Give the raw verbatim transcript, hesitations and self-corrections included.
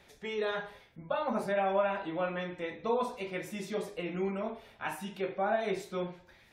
Respira. Vamos a hacer ahora igualmente dos ejercicios en uno, así que para esto